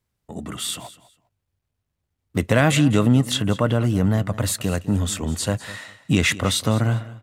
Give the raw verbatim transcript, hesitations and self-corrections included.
u brusu. Vitráží dovnitř dopadaly jemné paprsky letního slunce, jež prostor